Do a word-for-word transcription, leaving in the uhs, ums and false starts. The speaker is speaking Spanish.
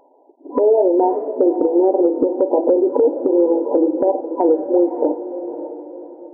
Fue además el primer religioso católico en evangelizar a los muiscas.